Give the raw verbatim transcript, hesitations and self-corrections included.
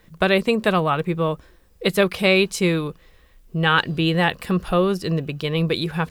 But I think that a lot of people, it's okay to not be that composed in the beginning, but you have